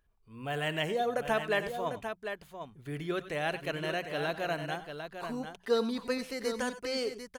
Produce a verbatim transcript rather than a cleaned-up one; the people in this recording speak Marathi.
मला नाही आवडत हा प्लॅटफॉर्म हा प्लॅटफॉर्म व्हिडिओ तयार करणाऱ्या कलाकारांना खूप कमी पैसे देतात ते.